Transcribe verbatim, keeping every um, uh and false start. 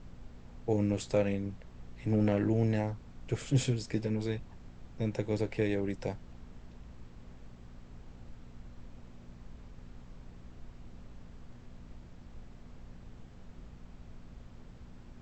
o no estar en, en una luna. Yo, yo es que ya no sé tanta cosa que hay ahorita.